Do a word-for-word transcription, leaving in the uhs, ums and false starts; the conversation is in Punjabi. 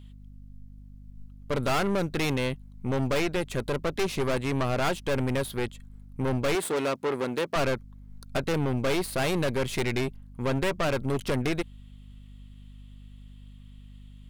ਪ੍ਰਧਾਨ ਮੰਤਰੀ ਨੇ ਮੁੰਬਈ ਦੇ ਛੱਤਰਪਤੀ ਸ਼ਿਵਾਜੀ ਮਹਾਰਾਜ ਟਰਮੀਨਸ ਵਿੱਚ ਮੁੰਬਈ ਸੋਲਾਪੁਰ ਵੰਦੇ ਭਾਰਤ ਅਤੇ ਮੁੰਬਈ ਸਾਈਂਨਗਰ ਸ਼ਿਰਡੀ ਵੰਦੇ ਭਾਰਤ ਨੂੰ ਝੰਡੀ ਦਿਖਾਈ।